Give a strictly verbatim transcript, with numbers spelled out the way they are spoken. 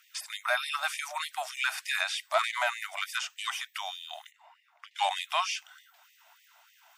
στην Ισραήλ δεν φύγουν υποβουλευτές. Παραμένουν οι βουλευτές όχι του, του κόμματος.